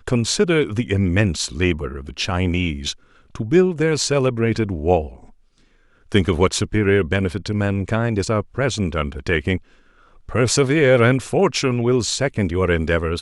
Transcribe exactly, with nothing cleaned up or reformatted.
Consider the immense labor of the Chinese to build their celebrated wall. Think of what superior benefit to mankind is our present undertaking. Persevere, and fortune will second your endeavors.